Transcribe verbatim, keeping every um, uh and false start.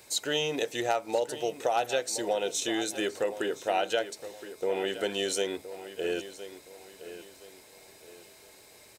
screen if you have multiple projects, you want to choose the appropriate project. The one we've been using is